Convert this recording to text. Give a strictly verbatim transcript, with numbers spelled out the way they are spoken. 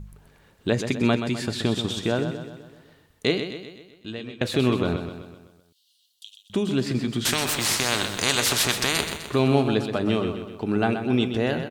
la stigmatisation sociale et l'immigration urbaine. Toutes les institutions officielles et la société promouvent l'espagnol comme langue unitaire